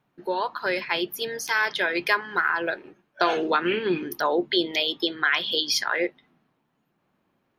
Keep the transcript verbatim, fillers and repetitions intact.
如果佢喺尖沙咀金馬倫道搵唔到便利店買汽水